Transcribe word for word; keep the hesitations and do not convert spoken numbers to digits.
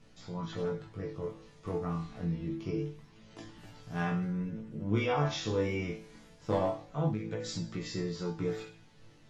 sponsored play pro program in the U K. Um, we actually thought, oh, be bits and pieces, there'll be a